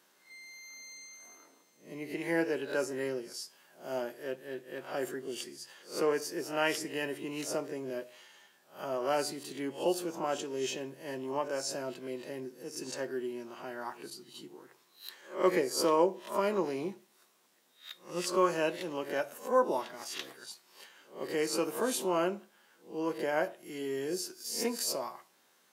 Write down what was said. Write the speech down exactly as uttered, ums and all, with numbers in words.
And you can hear that it doesn't alias uh, at, at, at high frequencies. So it's, it's nice, again, if you need something that uh, allows you to do pulse width modulation and you want that sound to maintain its integrity in the higher octaves of the keyboard. Okay, so finally, let's go ahead and look at the four-block oscillators. Okay, so the first one we'll look at is SyncSaw.